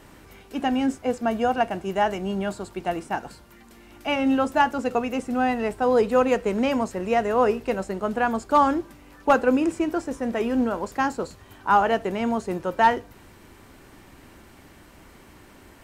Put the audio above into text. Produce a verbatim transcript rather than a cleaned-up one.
Y también es mayor la cantidad de niños hospitalizados. En los datos de COVID diecinueve en el estado de Georgia tenemos el día de hoy que nos encontramos con cuatro mil ciento sesenta y uno nuevos casos. Ahora tenemos en total